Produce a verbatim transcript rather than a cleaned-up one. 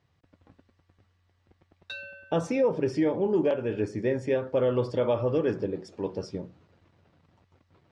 Así ofreció un lugar de residencia para los trabajadores de la explotación.